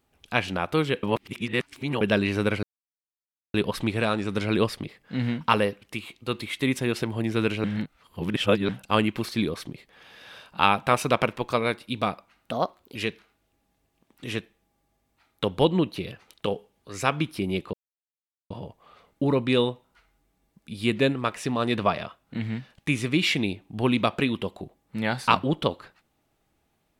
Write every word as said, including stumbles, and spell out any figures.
Až na to, že vo ide povedali, že zadržali osmých, reálne zadržali osmých. Mm-hmm. Ale tých, do tých štyridsaťosem hodín zadržali mm-hmm. a oni pustili osmých. A tam sa dá predpokladať iba to, že, že to bodnutie, to zabitie niekoho urobil jeden, maximálne dvaja. Mm-hmm. Tí zvyšní boli iba pri útoku. Jasne. A útok